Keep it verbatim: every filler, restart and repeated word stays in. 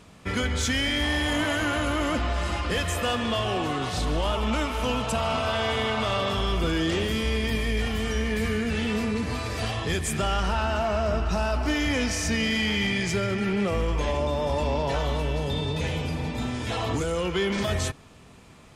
Good cheer, it's the most wonderful time of the year. It's the hap- happiest season of all. There'll be much